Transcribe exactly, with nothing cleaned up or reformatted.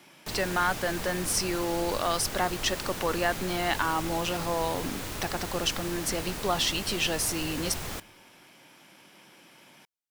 Má tendenciu spraviť všetko poriadne a môže ho takáto korešpondencia vyplašiť, že si nes...